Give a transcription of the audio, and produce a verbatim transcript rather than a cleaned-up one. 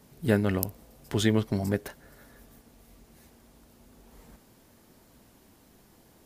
ya no lo pusimos como meta.